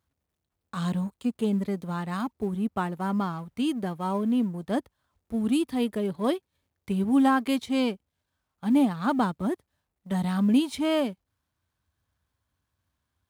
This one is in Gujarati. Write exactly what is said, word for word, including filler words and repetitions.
આરોગ્ય કેન્દ્ર દ્વારા પૂરી પાડવામાં આવતી દવાઓની મુદત પૂરી થઈ ગઈ હોય તેવું લાગે છે અને આ બાબત ડરામણી છે.